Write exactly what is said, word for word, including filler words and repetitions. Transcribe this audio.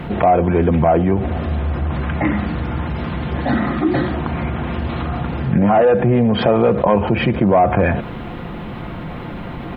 तालिबुल इल्म भाइयों, निहायत ही मुसर्रत और खुशी की बात है